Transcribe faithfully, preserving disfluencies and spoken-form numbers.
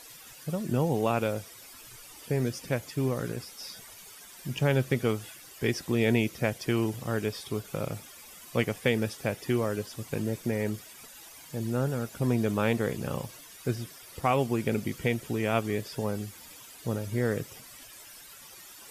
I don't know a lot of famous tattoo artists. I'm trying to think of basically any tattoo artist with a, like a famous tattoo artist with a nickname, and none are coming to mind right now. This is probably going to be painfully obvious when, when I hear it.